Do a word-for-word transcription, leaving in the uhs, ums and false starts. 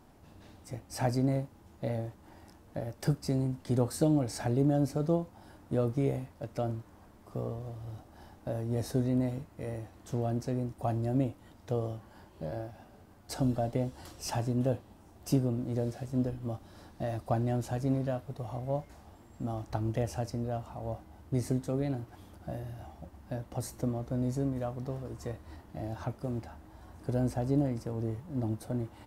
이제 사진의 에, 에, 특징인 기록성을 살리면서도 여기에 어떤 그 에, 예술인의 에, 주관적인 관념이 더 에, 첨가된 사진들, 지금 이런 사진들 뭐 에, 관념 사진이라고도 하고 뭐 당대 사진이라고 하고 미술 쪽에는 에, 에, 포스트 모더니즘이라고도 이제 에, 할 겁니다. 그런 사진을 이제 우리 농촌이